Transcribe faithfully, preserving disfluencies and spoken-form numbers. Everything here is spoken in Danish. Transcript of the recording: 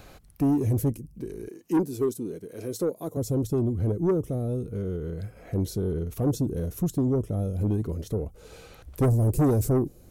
Det, han fik øh, intet høst ud af det. Altså, han står akkurat samme sted nu. Han er uafklaret. Øh, hans øh, fremtid er fuldstændig uafklaret. Han ved ikke, hvor han står. Derfor var han ked af at få